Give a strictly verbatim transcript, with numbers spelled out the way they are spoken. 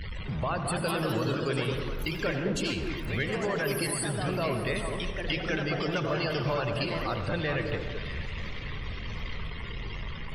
బాధ్యతలను వదులుకొని ఇక్కడి నుంచి వెళ్ళిపోవడానికి సిద్ధంగా ఉంటే ఇక్కడ మీకున్న పని అనుభవానికి అర్థం లేనట్టే.